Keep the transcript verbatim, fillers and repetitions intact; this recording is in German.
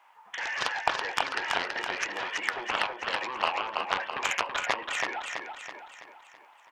Der Giebelflügel befindet sich oberhalb der Ringmauer am achten Stock eine Tür.